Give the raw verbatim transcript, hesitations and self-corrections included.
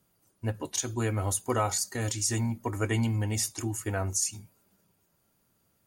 Nepotřebujeme hospodářské řízení pod vedením ministrů financí.